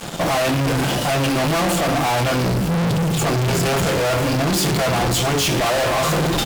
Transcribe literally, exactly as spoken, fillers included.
ein, eine Nummer von einem von mir sehr verehrten Musiker namens Richie Weirach,